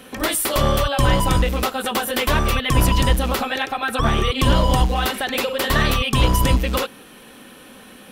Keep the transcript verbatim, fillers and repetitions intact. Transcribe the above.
Bristol, I might sound different because I was a nigga. Give me the switch in the top, coming like a Maserati. Then you know walk one, it's that nigga with the light. Big lips, slim figure with